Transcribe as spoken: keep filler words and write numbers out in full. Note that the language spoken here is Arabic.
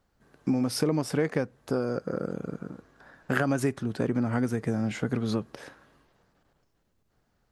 ممثلة مصرية كانت آه، غمزت له تقريبا او حاجة زي كده، انا مش فاكر بالظبط.